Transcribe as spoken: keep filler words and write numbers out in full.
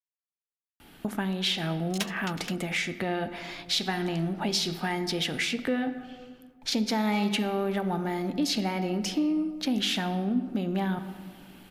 播放一首好听的诗歌，希望您会喜欢这首诗歌。现在就让我们一起来聆听这首美妙